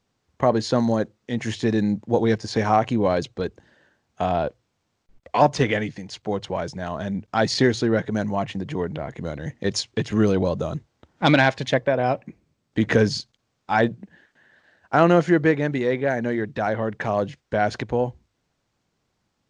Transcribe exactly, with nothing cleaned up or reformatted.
probably somewhat interested in what we have to say hockey-wise, but uh, I'll take anything sports-wise now, and I seriously recommend watching the Jordan documentary. It's it's really well done. I'm gonna have to check that out because I I don't know if you're a big N B A guy. I know you're a diehard college basketball.